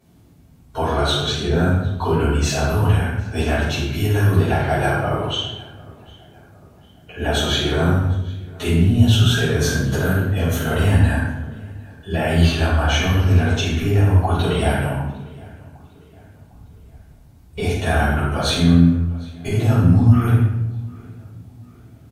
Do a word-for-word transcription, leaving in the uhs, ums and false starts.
por la sociedad colonizadora del archipiélago de las Galápagos. La sociedad tenía su sede central en Floriana, la isla mayor del archipiélago ecuatoriano. Esta agrupación era muy